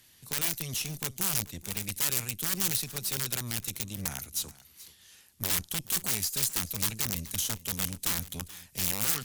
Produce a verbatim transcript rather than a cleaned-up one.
colato in cinque punti per evitare il ritorno alle situazioni drammatiche di marzo. Ma tutto questo è stato largamente sottovalutato e